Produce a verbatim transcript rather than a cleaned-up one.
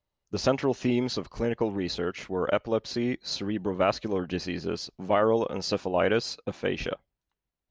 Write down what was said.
The central themes of clinical research were epilepsy, cerebrovascular diseases, viral encephalitis, aphasia.